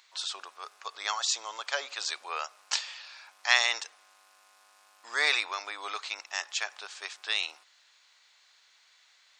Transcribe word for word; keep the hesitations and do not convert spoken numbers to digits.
to sort of put the icing on the cake, as it were. And really, when we were looking at chapter fifteen,